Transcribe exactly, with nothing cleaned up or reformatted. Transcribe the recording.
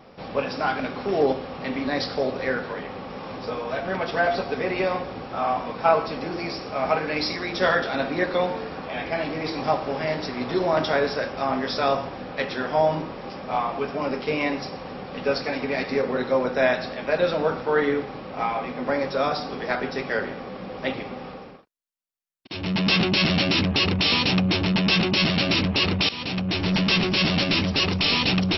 but it's not going to cool and be nice cold air for you. So that pretty much wraps up the video uh, of how to do these uh, one hundred A C recharge on a vehicle, and I kind of give you some helpful hints if you do want to try this at, um, yourself at your home uh, with one of the cans. It does kind of give you an idea of where to go with that. If that doesn't work for you, uh, you can bring it to us. We'll be happy to take care of you. Thank you.